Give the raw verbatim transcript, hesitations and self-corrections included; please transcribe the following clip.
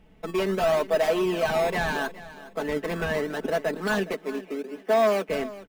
viendo por ahí ahora con el tema del maltrato animal que se visibilizó, que